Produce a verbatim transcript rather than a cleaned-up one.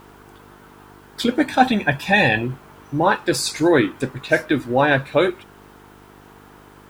Clipper cutting a can might destroy the protective wire coat.